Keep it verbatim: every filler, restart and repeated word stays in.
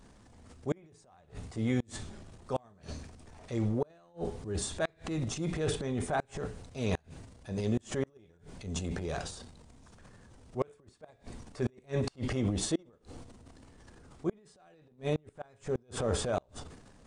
we decided to use Garmin, a well-respected G P S manufacturer and an industry leader in G P S. With respect to the N T P receiver, we decided to manufacture this ourselves